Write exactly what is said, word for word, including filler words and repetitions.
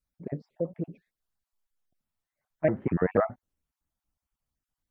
Lives for peace. Thank you, Maria.